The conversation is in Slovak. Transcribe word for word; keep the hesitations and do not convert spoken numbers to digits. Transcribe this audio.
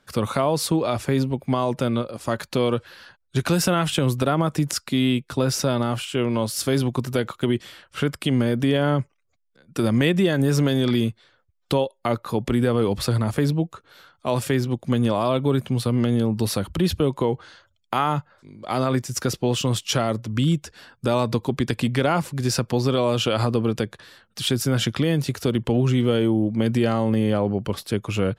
faktor chaosu a Facebook mal ten faktor, že klesá návštevnosť dramaticky, klesá návštevnosť z Facebooku, teda ako keby všetky médiá, teda médiá nezmenili to, ako pridávajú obsah na Facebook, ale Facebook menil algoritmus a menil dosah príspevkov a analytická spoločnosť Chartbeat dala dokopy taký graf, kde sa pozerala, že aha, dobre, tak všetci naši klienti, ktorí používajú mediálny alebo proste akože